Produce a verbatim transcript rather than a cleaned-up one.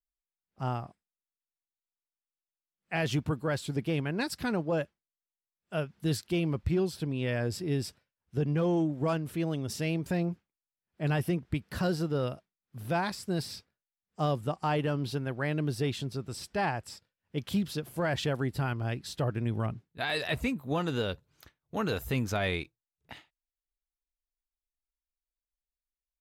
uh, as you progress through the game. And that's kind of what uh, this game appeals to me as, is the no run feeling the same thing. And I think because of the vastness of the items and the randomizations of the stats, it keeps it fresh every time I start a new run. I, I think one of the one of the things I